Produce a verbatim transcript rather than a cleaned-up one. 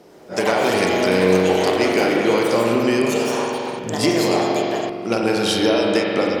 Pegar gente en Costa Rica y los Estados Unidos lleva la necesidad de plantar